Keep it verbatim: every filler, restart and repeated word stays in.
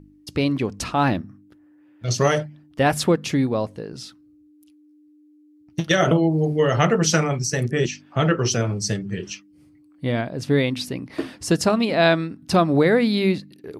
spend your time. That's right. That's what true wealth is. Yeah, no, we're one hundred percent on the same page. one hundred percent on the same page. Yeah, it's very interesting. So tell me, um, Tom, where are you,